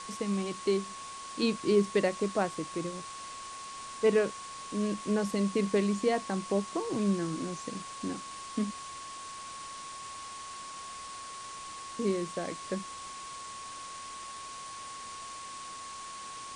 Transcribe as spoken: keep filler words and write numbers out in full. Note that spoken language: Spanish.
se mete y, y espera que pase, pero, pero n- no sentir felicidad tampoco, uy, no, no sé, no. Sí, exacto.